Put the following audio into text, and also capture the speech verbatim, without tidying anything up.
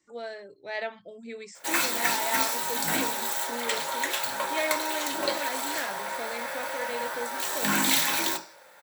era um rio escuro, né? Aí a água foi tipo escura, assim. E aí eu não lembro mais de nada. Só lembro que eu acordei depois do sono.